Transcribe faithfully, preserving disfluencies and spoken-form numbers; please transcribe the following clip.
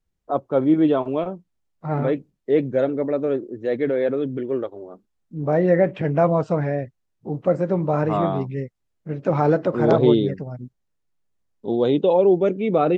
अब कभी भी जाऊंगा हाँ। भाई, एक गर्म कपड़ा तो, जैकेट वगैरह तो बिल्कुल रखूंगा। भाई अगर ठंडा मौसम है, ऊपर से तुम बारिश में हाँ भीगे, फिर तो हालत तो खराब वही, होनी है तुम्हारी। वही तो। और ऊपर की बारिश